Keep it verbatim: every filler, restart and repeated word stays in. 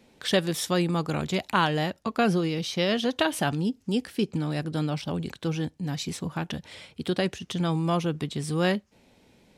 krzewy w swoim ogrodzie, ale okazuje się, że czasami nie kwitną, jak donoszą niektórzy nasi słuchacze. I tutaj przyczyną może być złe